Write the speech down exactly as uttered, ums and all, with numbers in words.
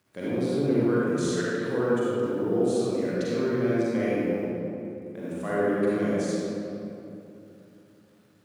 If anyone is maneuvered in strict accordance with the rules of the Artilleryman's Manual, and the firing commenced.